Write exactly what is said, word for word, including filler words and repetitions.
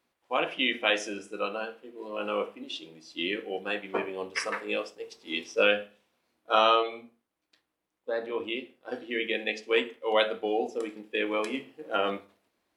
quite a few faces that I know, people who I know are finishing this year or maybe moving on to something else next year. So um, glad you're here. I hope you're here again next week or at the ball so we can farewell you. Um,